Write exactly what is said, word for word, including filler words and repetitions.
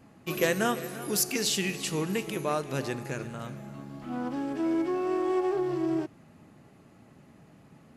कहना, उसके शरीर छोड़ने के बाद भजन करना।